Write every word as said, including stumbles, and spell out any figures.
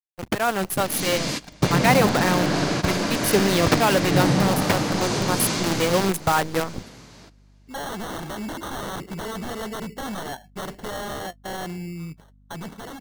Però non so se magari è un, è un pregiudizio mio, però lo vedo anche uno sport molto maschile, o mi sbaglio? No, no, no, no, no, ti devo dire la verità, ma perché ehm, a differenza